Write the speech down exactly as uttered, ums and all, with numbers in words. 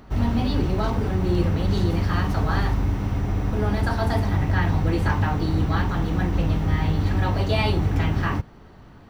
มันไม่ได้อยู่ที่ว่าคุณนนท์ดีหรือไม่ดีนะคะแต่ว่าคุณนนท์น่าจะเข้าใจสถานการณ์ของบริษัทเราดีว่าตอนนี้มันเป็นยังไงทางเราก็แย่อยู่เหมือนกันค่ะ